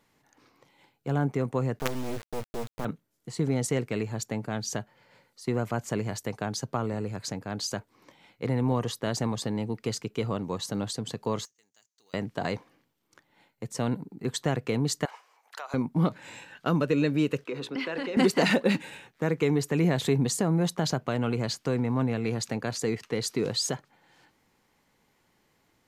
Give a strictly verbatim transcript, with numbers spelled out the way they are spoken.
Ja lantionpohja toimii yhteistyössä syvien selkälihasten kanssa, syvän vatsalihasten kanssa, pallealihaksen kanssa. Eli ne muodostaa semmoisen niin kuin keskikehon, voisi sanoa semmoisen korstin tai tuen. Tai, että se on yksi tärkeimmistä, ammatillinen viitekehys, mutta tärkeimmistä, tärkeimmistä lihasryhmistä. Se on myös tasapainolihas, toimii monien lihasten kanssa yhteistyössä.